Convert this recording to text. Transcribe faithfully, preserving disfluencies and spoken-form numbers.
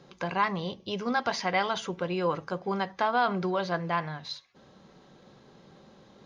subterrani i d'una passarel·la superior que connectava ambdues andanes.